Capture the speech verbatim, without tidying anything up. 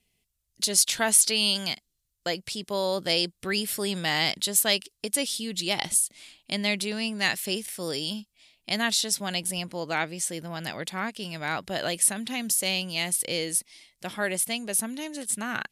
just trusting like people they briefly met, just like it's a huge yes. And they're doing that faithfully. And that's just one example, obviously the one that we're talking about. But like sometimes saying yes is the hardest thing, but sometimes it's not.